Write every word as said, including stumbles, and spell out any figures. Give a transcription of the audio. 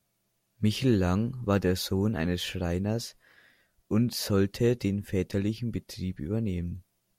Michel Lang war der Sohn eines Schreiners und sollte den väterlichen Betrieb übernehmen.